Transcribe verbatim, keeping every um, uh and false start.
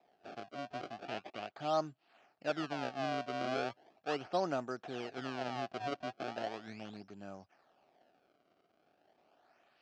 business insurance dot com. Everything that you need to know, or the phone number to anyone who could help you find out what you may need to know.